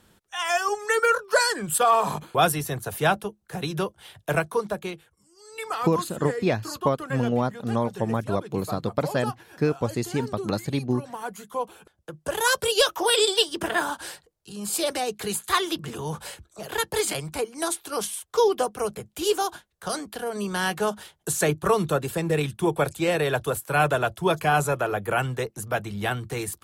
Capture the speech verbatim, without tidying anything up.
È un'emergenza! Quasi senza fiato, Carido racconta che kurs rupiah spot menguat nol koma dua puluh satu persen ke posisi empat belas ribu. Proprio quel libro, insieme ai cristalli blu, rappresenta il nostro scudo protettivo contro Nimago. Sei pronto a difendere il tuo quartiere, la tua strada, la tua casa dalla grande, sbadigliante esplosione?